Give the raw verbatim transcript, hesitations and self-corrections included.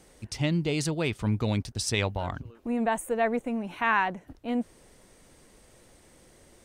ten days away from going to the sale barn. We invested everything we had in